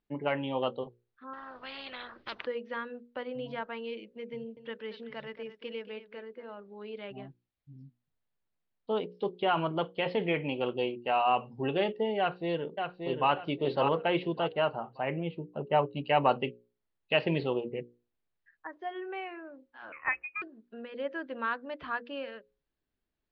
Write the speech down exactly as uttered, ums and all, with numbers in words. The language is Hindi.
करनी होगा तो। हाँ वही ना। अब तो एग्जाम पर ही नहीं जा पाएंगे, इतने दिन प्रिपरेशन कर रहे थे, इसके लिए वेट कर रहे थे और वो ही रह गया। हम्म। तो तो क्या मतलब कैसे डेट निकल गई, क्या आप भूल गए थे या फिर कोई बात की, कोई सर्वर का इशू था, क्या था, साइड में इशू था, क्या की क्या बातें, कैसे मिस हो गई डेट? असल में अ, मेरे तो दिमाग में था कि